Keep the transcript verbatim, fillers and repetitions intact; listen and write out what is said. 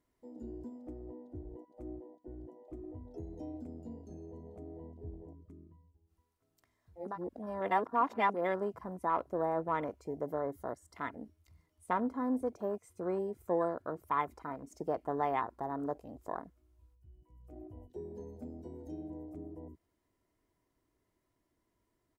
My narrative now barely comes out the way I want it to the very first time. Sometimes it takes three, four, or five times to get the layout that I'm looking for.